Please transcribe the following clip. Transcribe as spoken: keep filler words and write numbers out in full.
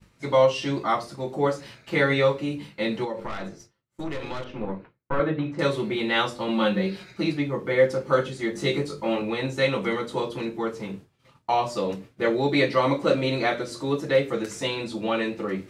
basketball shoe, obstacle course, karaoke, and door prizes, food, and much more. Further details will be announced on Monday. Please be prepared to purchase your tickets on Wednesday, November twelfth, twenty fourteen. Also, there will be a drama club meeting after school today for the scenes one and three.